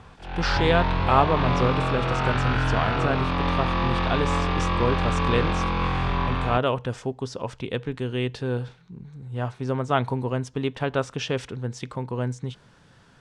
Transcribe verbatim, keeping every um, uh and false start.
beschert, aber man sollte vielleicht das Ganze nicht so einseitig betrachten. Nicht alles ist Gold, was glänzt. Und gerade auch der Fokus auf die Apple-Geräte, ja, wie soll man sagen, Konkurrenz belebt halt das Geschäft. Und wenn es die Konkurrenz nicht